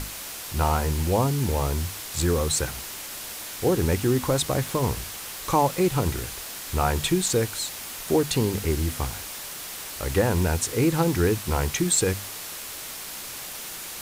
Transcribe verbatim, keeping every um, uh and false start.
nine one one zero seven. Or to make your request by phone, call eight hundred, nine two six, one four eight five. Again, that's eight hundred, nine two six,